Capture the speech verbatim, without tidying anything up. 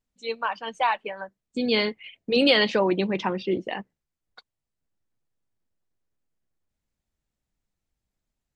已经马上夏天了，今年、明年的时候我一定会尝试一下。